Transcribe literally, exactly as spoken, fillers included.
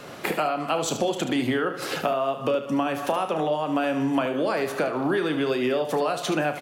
Um, I was supposed to be here, uh, but my father-in-law and my, my wife got really, really ill for the last two and a half